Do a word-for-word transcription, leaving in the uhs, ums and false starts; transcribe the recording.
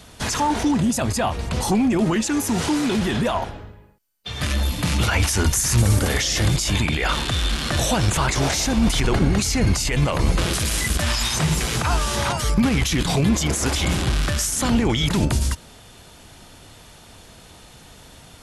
超乎你想象，红牛维生素功能饮料，来自慈能的神奇力量，焕发出身体的无限潜能。内置同级磁体，三六一度。